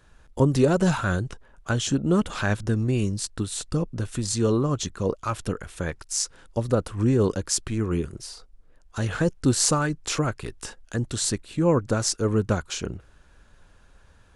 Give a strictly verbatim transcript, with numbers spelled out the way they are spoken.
On the other hand, I should not have the means to stop the physiological after-effects of that real experience. I had to sidetrack it and to secure thus a reduction.